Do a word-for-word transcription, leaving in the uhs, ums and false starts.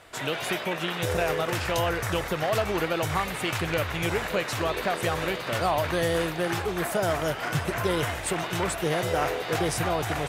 Lutfi Colgjini tränar och kör. Det optimala vore väl om han fick en löpning i rygg på Exploit Café Rytter. Ja, det är väl ungefär det som måste hända. Det scenariot måste